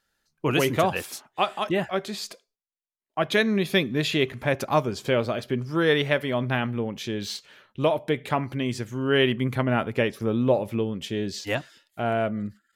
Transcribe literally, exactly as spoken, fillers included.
well, week off. This. I, I, yeah. I just, I genuinely think this year compared to others feels like it's been really heavy on NAMM launches. A lot of big companies have really been coming out the gates with a lot of launches. Yeah. Um,